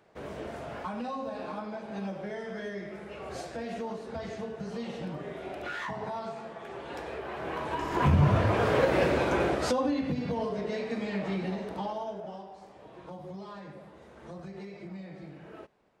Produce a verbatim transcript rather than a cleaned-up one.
I know that I'm in a very, very special, special position because so many people of the gay community in all walks of life of the gay community